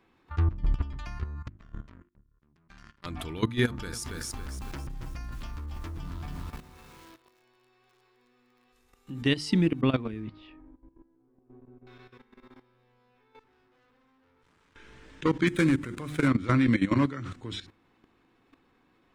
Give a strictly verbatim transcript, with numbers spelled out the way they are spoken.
Antologija pesme. Desimir Blagojević. To pitanje, pretpostavljam, zanima i onoga ko se